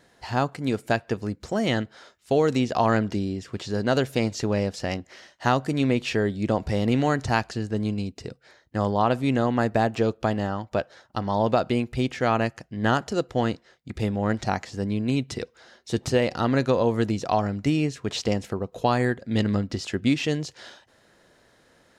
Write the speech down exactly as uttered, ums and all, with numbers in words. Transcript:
How can you effectively plan for these R M Ds, which is another fancy way of saying, how can you make sure you don't pay any more in taxes than you need to? Now, a lot of you know my bad joke by now, but I'm all about being patriotic, not to the point you pay more in taxes than you need to. So today, I'm going to go over these R M Ds, which stands for Required Minimum Distributions.